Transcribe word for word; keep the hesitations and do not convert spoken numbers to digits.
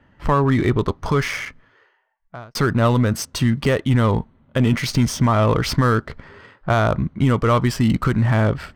far were you able to push uh, certain elements to get, you know, an interesting smile or smirk, um, you know, but obviously you couldn't have